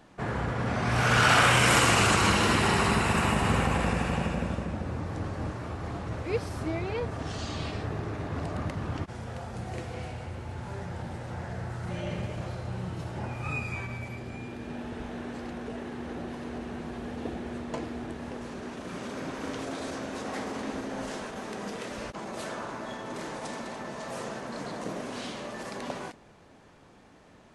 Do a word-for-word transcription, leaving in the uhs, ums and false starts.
Are you serious?